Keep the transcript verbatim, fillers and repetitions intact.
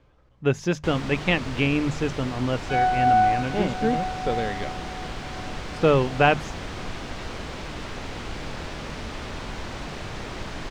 the system, they can't gain system unless they're in a manager's mm-hmm. group. So there you go. So that's